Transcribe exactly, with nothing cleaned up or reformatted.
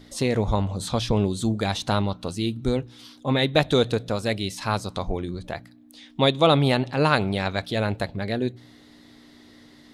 Szélrohamhoz hasonló zúgás támadt az égből, amely betöltötte az egész házat, ahol ültek. Majd valamilyen lángnyelvek jelentek meg előtt,